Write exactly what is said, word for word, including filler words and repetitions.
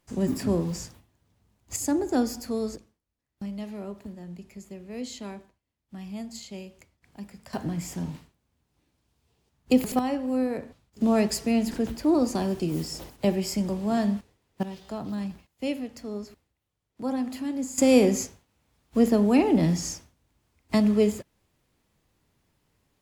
with tools. Some of those tools, I never open them because they're very sharp. My hands shake. I could cut myself. If I were more experienced with tools, I would use every single one. But I've got my favorite tools. What I'm trying to say is, with awareness and with